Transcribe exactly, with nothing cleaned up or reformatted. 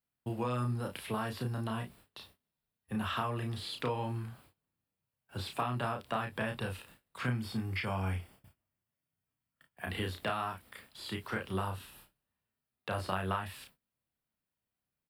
a worm that flies in the night, in a howling storm, has found out thy bed of crimson joy, and his dark, secret love does thy life